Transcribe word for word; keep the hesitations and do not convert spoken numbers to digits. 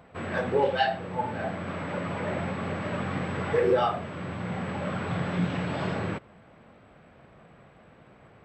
and go back to homeland. Here we are.